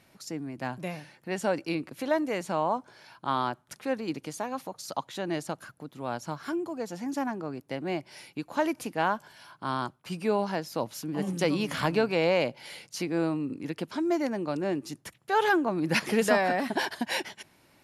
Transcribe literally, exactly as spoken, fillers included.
폭스입니다. 네. 그래서 이 핀란드에서 어, 특별히 이렇게 사가 폭스 옥션에서 갖고 들어와서 한국에서 생산한 거기 때문에 이 퀄리티가 아, 비교할 수 없습니다. 진짜 음, 이 가격에 지금 이렇게 판매되는 거는 특별한 겁니다. 그래서 네.